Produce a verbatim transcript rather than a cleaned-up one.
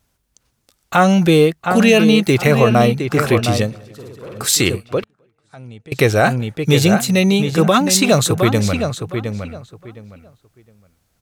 आं बे कुरियारनि दैथायहरनाय गोख्रैथिजों खुसि। पेकेजआ मिजिं थिनायनि गोबां सिगां सौफैदोंमोन।